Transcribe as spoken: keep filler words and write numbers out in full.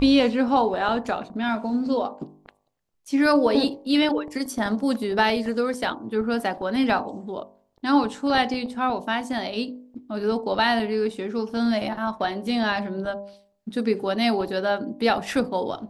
毕业之后我要找什么样的工作。其实我一因为我之前布局吧，一直都是想就是说在国内找工作。然后我出来这一圈，我发现，哎，我觉得国外的这个学术氛围啊、环境啊什么的，就比国内我觉得比较适合我。